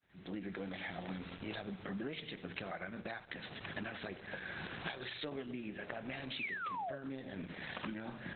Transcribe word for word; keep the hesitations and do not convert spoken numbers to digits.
believe you're going to hell, and you have a relationship with God. I'm a Baptist. And I was like, I was so relieved. I thought, man, she could confirm it, and, you know.